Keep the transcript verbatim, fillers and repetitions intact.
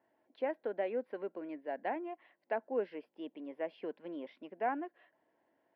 Часто удается выполнить задание в такой же степени за счет внешних данных,